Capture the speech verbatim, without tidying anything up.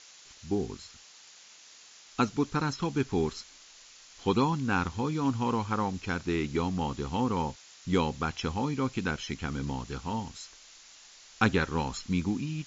بز. از بت پرست‌ها بپرس خدا نرهای آنها را حرام کرده یا ماده ها را یا بچه هایی را که در شکم ماده هاست؟ اگر راست میگویید